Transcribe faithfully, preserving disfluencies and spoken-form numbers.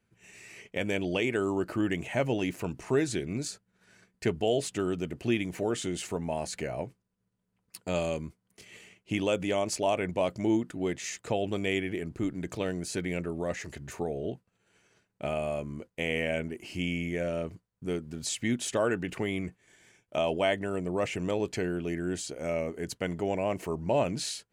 and then later recruiting heavily from prisons to bolster the depleting forces from Moscow. Um, he led the onslaught in Bakhmut, which culminated in Putin declaring the city under Russian control. Um, and he uh, the, the dispute started between uh, Wagner and the Russian military leaders. Uh, it's been going on for months.